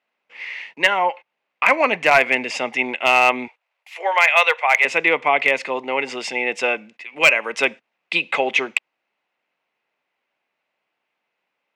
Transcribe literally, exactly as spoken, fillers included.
Now, I want to dive into something um, for my other podcast. I do a podcast called No One Is Listening. It's a, whatever, it's a geek culture